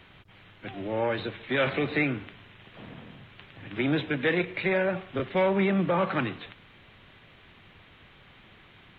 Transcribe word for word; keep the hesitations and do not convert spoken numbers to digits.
But war is a fearful thing, and we must be very clear before we embark on it.